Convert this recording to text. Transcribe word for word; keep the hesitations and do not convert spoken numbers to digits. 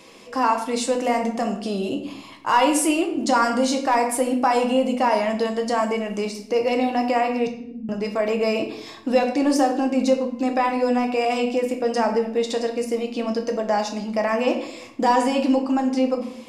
ഖാഫ് റിശ്വത്ത് ലെंदी धमकी आईसी जानदी शिकायत सही पाई गई अधिकारी ने तुरंत जानदी निर्देश दिए गए ने उन्होंने क्या है कि फड़ी गए व्यक्ति को सख्त नतीजे भुगतने पैणगे। उन्होंने कहा है कि असं पंजाब के भ्रष्टाचार किसी भी कीमत उत्ते बर्दाश्त नहीं करांगे। दस दिए कि मुख्यमंत्री